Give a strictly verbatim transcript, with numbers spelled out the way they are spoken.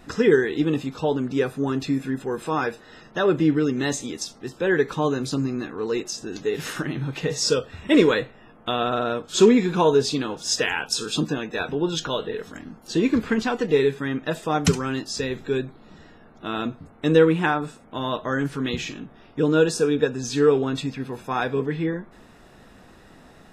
clear, even if you call them D F one, two, three, four, five, that would be really messy. It's, it's better to call them something that relates to the data frame. Okay, so anyway, uh, so we could call this, you know, stats or something like that, but we'll just call it data frame. So you can print out the data frame, F five to run it, save, good. Um, and there we have uh, our information. You'll notice that we've got the zero, one, two, three, four, five over here.